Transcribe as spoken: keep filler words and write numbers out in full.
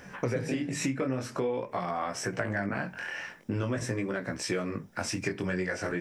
O sea, sí, sí conozco a Zetangana, no me sé ninguna canción, así que tú me digas ahorita